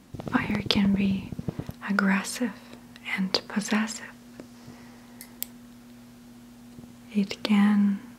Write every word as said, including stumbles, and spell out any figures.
Fire can be aggressive and possessive. It can